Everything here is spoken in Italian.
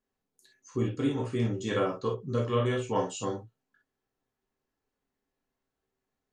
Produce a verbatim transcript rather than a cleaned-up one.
Fu il primo film girato da Gloria Swanson.